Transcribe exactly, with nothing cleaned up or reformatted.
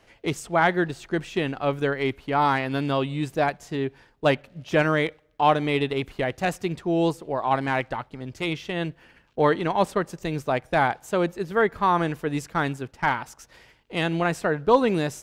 a Swagger description of their A P I, and then they'll use that to like generate automated A P I testing tools or automatic documentation, or you know all sorts of things like that. So it's it's very common for these kinds of tasks. And when I started building this,